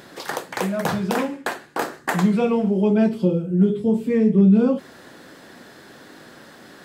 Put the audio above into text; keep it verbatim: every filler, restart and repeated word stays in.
Et à présent, nous allons vous remettre le trophée d'honneur.